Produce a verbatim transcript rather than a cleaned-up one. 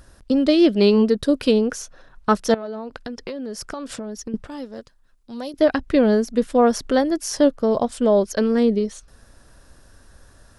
In the evening, the two kings, after a long and earnest conference in private, made their appearance before a splendid circle of lords and ladies.